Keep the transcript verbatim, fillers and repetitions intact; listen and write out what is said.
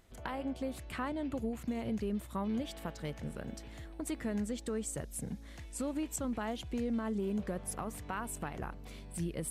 eigentlich keinen Beruf mehr, in dem Frauen nicht vertreten sind. Und sie können sich durchsetzen. So wie zum Beispiel Marlene Götz aus Basweiler. Sie ist